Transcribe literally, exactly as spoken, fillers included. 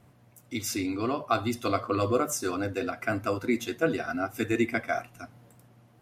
Il singolo ha visto la collaborazione della cantautrice italiana Federica Carta.